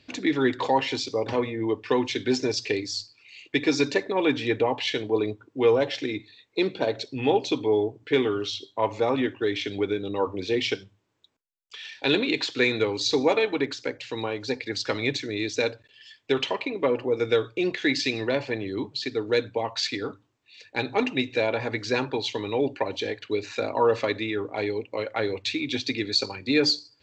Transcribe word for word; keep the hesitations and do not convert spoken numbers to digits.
to be very cautious about how you approach a business case, because the technology adoption will, will actually impact multiple pillars of value creation within an organization. And let me explain those. So what I would expect from my executives coming into me is that they're talking about whether they're increasing revenue, see the red box here, and underneath that I have examples from an old project with uh, R F I D or I O T, just to give you some ideas.